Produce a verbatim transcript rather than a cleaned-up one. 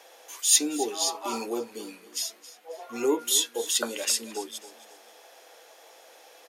Symbols in web beings. Loops of similar symbols.